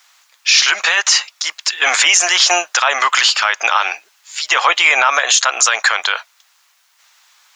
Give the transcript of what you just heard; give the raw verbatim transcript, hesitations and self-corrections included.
Schlimpet gibt im Wesentlichen drei Möglichkeiten an, wie der heutige Name entstanden sein könnte.